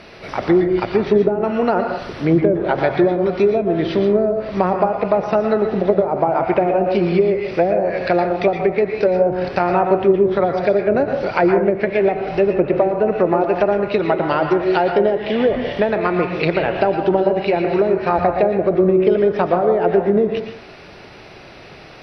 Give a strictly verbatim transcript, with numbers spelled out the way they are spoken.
අපි අපි සූදානම් වුණා මීට පැතුවන්න කියලා මිනිසුන්ව මහපාට බස්සන්න මොකද අපිට ආරංචි ඊයේ කලම් ක්ලබ් එකෙත් තානාපතිවරු රැස් කරගෙන I M F එකේ දෙන ප්‍රතිපාදන ප්‍රමාද කරන්න කියලා මට මාධ්‍ය ආයතනයක් කිව්වේ නෑ නෑ මම එහෙම නැත්තම් ඔබතුමාලාට කියන්න පුළුවන් සාකච්ඡාවේ මොකද උනේ කියලා මේ සභාවේ අද දිනේ